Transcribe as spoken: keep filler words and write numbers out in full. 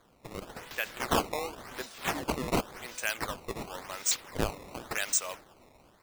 that all the in terms of performance ramps up